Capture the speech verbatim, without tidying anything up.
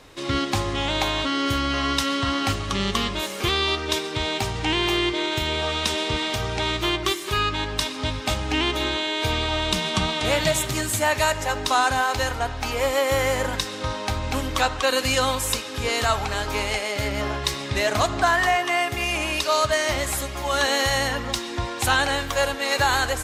Él es quien se agacha para ver la tierra, nunca perdió siquiera una guerra, derrota al enemigo de su pueblo, sana enfermedades.